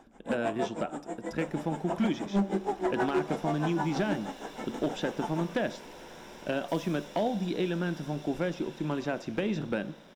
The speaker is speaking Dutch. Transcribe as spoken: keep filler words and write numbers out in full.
uh, resultaat, het trekken van conclusies, het maken van een nieuw design, het opzetten van een test. Uh, als je met al die elementen van conversieoptimalisatie bezig bent,